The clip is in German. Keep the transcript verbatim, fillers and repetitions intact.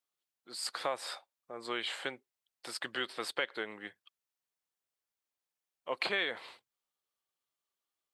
ist krass. Also ich finde, das gebührt Respekt irgendwie. Okay,